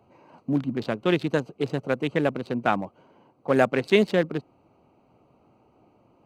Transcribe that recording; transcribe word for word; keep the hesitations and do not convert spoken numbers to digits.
múltiples actores y esta, esa estrategia la presentamos con la presencia del presidente